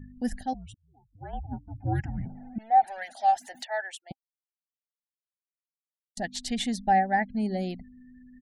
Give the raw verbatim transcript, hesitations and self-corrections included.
with colors of radial embroidery, never enclosed in Tartar's made. Such tissues by Arachne laid,